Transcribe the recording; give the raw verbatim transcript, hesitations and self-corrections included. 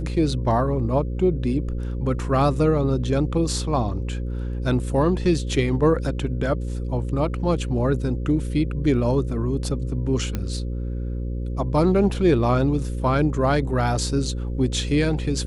his burrow not too deep, but rather on a gentle slant, and formed his chamber at a depth of not much more than two feet below the roots of the bushes, abundantly lined with fine dry grasses which he and his